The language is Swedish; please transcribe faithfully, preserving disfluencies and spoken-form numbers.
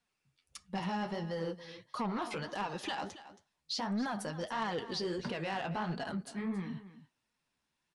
behöver vi komma från ett överflöd. Känna att så här, vi är rika, vi är abundant. Mm.